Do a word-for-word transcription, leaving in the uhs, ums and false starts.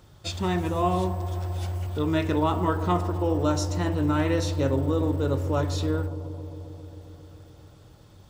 Time at all. It'll make it a lot more comfortable, less tendonitis. You get a little bit of flex here.